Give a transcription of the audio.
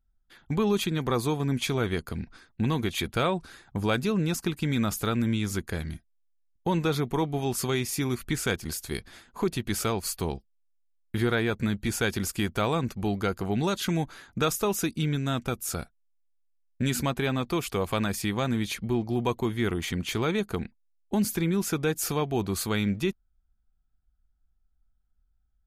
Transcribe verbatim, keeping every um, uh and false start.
Был очень образованным человеком, много читал, владел несколькими иностранными языками. Он даже пробовал свои силы в писательстве, хоть и писал в стол. Вероятно, писательский талант Булгакову-младшему достался именно от отца. Несмотря на то, что Афанасий Иванович был глубоко верующим человеком, он стремился дать свободу своим детям